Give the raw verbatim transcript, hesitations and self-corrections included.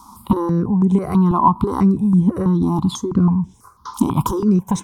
øh, udlæring eller oplæring i øh, hjertesygdomme. Ja, jeg kan egentlig ikke